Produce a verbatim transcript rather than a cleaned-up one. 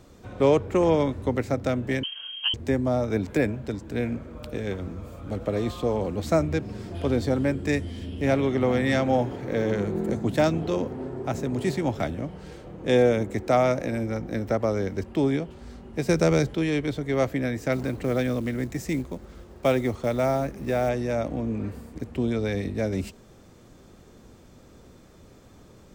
Lo otro, conversar también el tema del tren, del tren eh, Valparaíso-Los Andes, potencialmente es algo que lo veníamos eh, escuchando hace muchísimos años, eh, que estaba en, en etapa de, de estudio. Esa etapa de estudio yo pienso que va a finalizar dentro del año dos mil veinticinco para que ojalá ya haya un estudio de, ya de ingeniería.